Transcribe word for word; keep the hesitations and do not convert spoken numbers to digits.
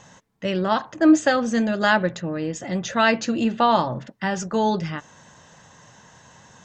They locked themselves in their laboratories and tried to evolve as Goldhound.